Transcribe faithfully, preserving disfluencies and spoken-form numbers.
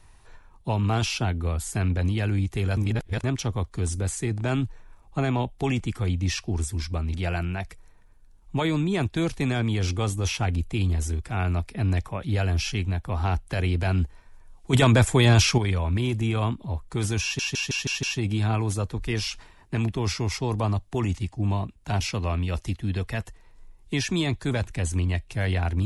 A mássággal szembeni előítéletek nem csak a közbeszédben, hanem a politikai diskurzusban jelennek. Vajon milyen történelmi és gazdasági tényezők állnak ennek a jelenségnek a hátterében? Hogyan befolyásolja a média, a közösségi hálózatok és nem utolsó sorban a politikum a társadalmi attitűdöket, és milyen következményekkel jár